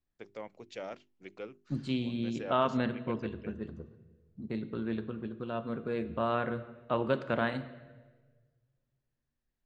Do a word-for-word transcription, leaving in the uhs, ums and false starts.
सकता हूँ आपको चार विकल्प, उनमें जी, से आप आप मेरे किसी भी को कर सकते बिल्कुल हैं। बिल्कुल बिल्कुल बिल्कुल बिल्कुल आप मेरे को एक बार अवगत कराएं।